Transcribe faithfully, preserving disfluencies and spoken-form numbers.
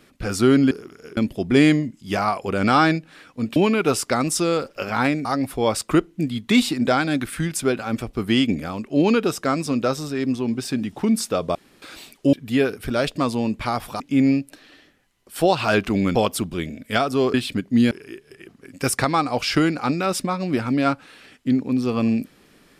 persönlich ein Problem, ja oder nein. Und ohne das Ganze rein vor Skripten, die dich in deiner Gefühlswelt einfach bewegen. Ja? Und ohne das Ganze, und das ist eben so ein bisschen die Kunst dabei, um dir vielleicht mal so ein paar Fragen in Vorhaltungen vorzubringen. Ja, also ich mit mir, das kann man auch schön anders machen. Wir haben ja in unseren